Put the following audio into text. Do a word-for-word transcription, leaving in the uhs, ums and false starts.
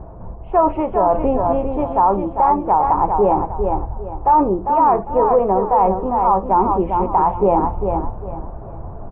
受试者必须至少以单脚达线。当你第二次未能在信号响起时达线，